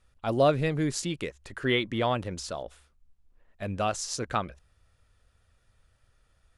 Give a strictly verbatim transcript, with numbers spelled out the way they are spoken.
I love him who seeketh to create beyond himself, and thus succumbeth.